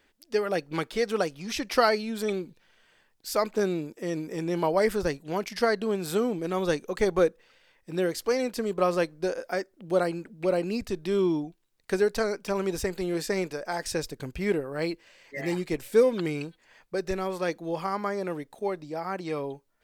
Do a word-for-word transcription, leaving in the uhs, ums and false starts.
they were like, my kids were like, you should try using something. And, and then my wife was like, why don't you try doing Zoom? And I was like, okay, but, and they're explaining to me, but I was like, the, I, what I, what I need to do, cause they're t- telling me the same thing you were saying, to access the computer. Right. Yeah. And then you could film me. But then I was like, well, how am I going to record the audio